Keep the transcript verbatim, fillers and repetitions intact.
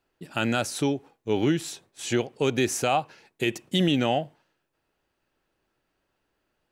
Un assaut russe sur Odessa est imminent.